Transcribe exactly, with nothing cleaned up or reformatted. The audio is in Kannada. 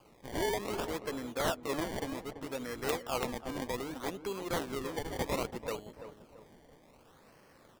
ಶೇಷನಿಂದ ಎಲೀಷನು ಹುಟ್ಟಿದ ಮೇಲೆ ಅವನ ದಿನಗಳು ಎಂಟು ನೂರ ಏಳು ವರ್ಷಗಳಾಗಿದ್ದವು.